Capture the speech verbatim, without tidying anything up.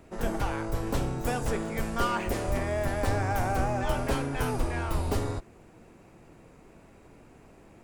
Felt sick in my head. No, no, no, no.